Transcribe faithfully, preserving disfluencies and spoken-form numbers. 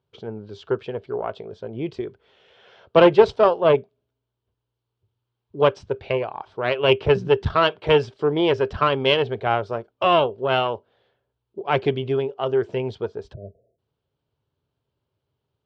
in the description if you're watching this on YouTube. But I just felt like, what's the payoff, right? Like, because the time, because for me as a time management guy, I was like, oh, well, I could be doing other things with this time.